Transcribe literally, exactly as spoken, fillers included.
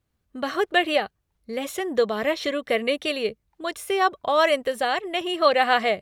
बहुत बढ़िया! लेसन दोबारा शुरू करने के लिए मुझसे अब और इंतज़ार नहीं हो रहा है।